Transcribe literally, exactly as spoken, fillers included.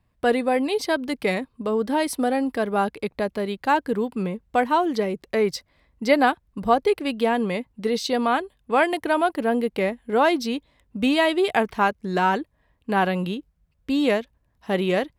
परिवर्णी शब्दकेँ बहुधा स्मरण करबाक एकटा तरीकाक रूपमे पढ़ाओल जाइत अछि जेना भौतिक विज्ञानमे दृश्यमान वर्णक्रमक रङ्गकेँ रॉय जी बीआईवी अर्थात लाल, नारंगी, पीयर, हरियर